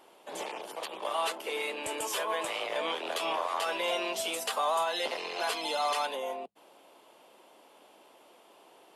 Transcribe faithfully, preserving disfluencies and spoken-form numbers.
seven a.m. in the morning, she's calling, I'm yawning.